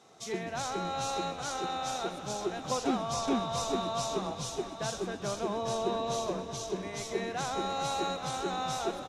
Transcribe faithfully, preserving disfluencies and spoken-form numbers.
گرم از خون خدا درس جنون میگیرم